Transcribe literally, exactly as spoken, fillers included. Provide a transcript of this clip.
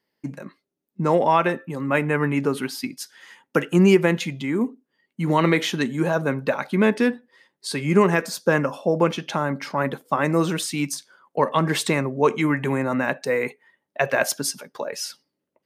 need them. No audit, you might never need those receipts. But in the event you do, you want to make sure that you have them documented so you don't have to spend a whole bunch of time trying to find those receipts or understand what you were doing on that day at that specific place.